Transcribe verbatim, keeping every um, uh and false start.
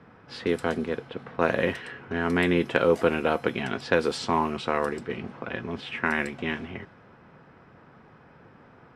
see if I can get it to play. I, mean, I may need to open it up again. It says a song is already being played. Let's try it again here.